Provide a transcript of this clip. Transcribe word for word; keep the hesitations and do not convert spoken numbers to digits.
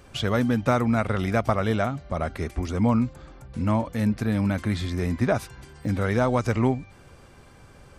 se va a inventar una realidad paralela para que Puigdemont no entre en una crisis de identidad. En realidad, Waterloo